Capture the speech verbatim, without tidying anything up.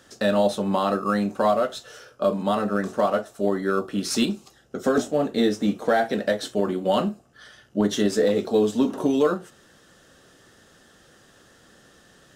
and also monitoring products, a monitoring product for your P C. The first one is the Kraken X forty-one, which is a closed loop cooler.